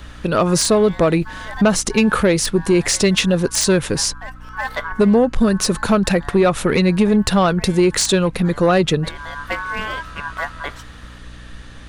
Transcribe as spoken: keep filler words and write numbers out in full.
of a solid body must increase with the extension of its surface. The more points of contact we offer in a given time to the external chemical agent,